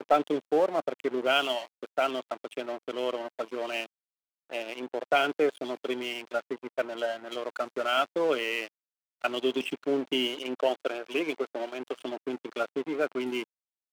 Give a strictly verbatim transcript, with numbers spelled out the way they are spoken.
tanto in forma perché Lugano quest'anno stanno facendo anche loro una stagione eh, importante, sono primi in classifica nel, nel loro campionato e hanno dodici punti in Conference League, in questo momento sono quinti in classifica, quindi